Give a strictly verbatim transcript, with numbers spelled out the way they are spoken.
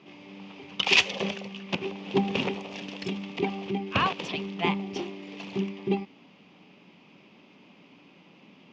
I'll take that.